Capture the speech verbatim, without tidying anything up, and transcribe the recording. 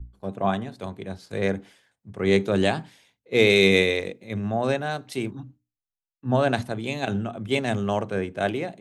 cuatro años, tengo que ir a hacer un proyecto allá. Eh, en Módena, sí, Módena está bien al no bien al norte de Italia.